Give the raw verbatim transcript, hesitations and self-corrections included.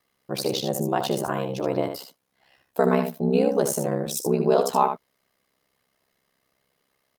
conversation as much as I enjoyed it. For my new listeners, we will talk